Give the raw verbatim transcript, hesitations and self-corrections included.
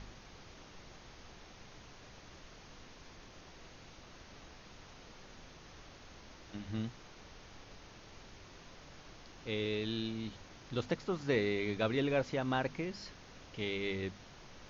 Ujú. El- los textos de Gabriel García Márquez, que